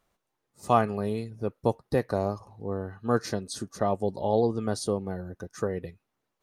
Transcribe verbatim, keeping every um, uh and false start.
Finally, the Pochteca were merchants who traveled all of Mesoamerica trading.